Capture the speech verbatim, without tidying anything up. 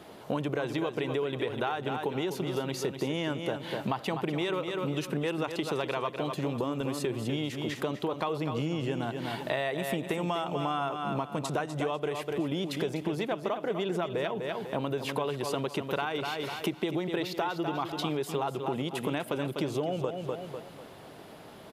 onde o Brasil aprendeu a liberdade no começo dos anos setenta. Martinho é um, primeiro, um dos primeiros artistas a gravar contos de Umbanda nos seus discos, cantou a causa indígena, é, enfim, tem uma, uma, uma quantidade de obras políticas, inclusive a própria Vila Isabel é uma das escolas de samba que traz, que pegou emprestado do Martinho esse lado político, né, fazendo Kizomba.